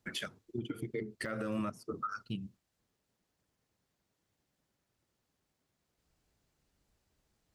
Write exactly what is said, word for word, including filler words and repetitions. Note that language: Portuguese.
Útil, fica cada um na sua barraquinha.